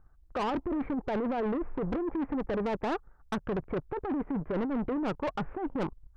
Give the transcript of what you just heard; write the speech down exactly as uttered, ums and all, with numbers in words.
Corporation పనివాళ్లు శుభ్రం చేసిన తర్వాత అక్కడ చెత్త పడేసి జనమంటే నాకు అసహ్యం.